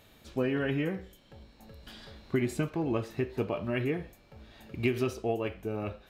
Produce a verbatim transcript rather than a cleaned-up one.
display right here. Pretty simple. Let's hit the button right here. It gives us all like the